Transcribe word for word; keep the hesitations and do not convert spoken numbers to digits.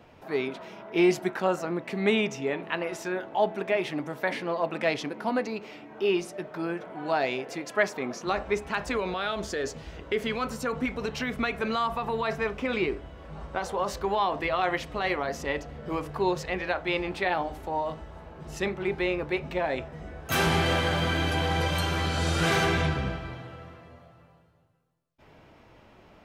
speech is because I'm a comedian and it's an obligation, a professional obligation. But comedy is a good way to express things. Like this tattoo on my arm says, if you want to tell people the truth, make them laugh, otherwise they'll kill you. That's what Oscar Wilde, the Irish playwright, said, who of course ended up being in jail for simply being a bit gay.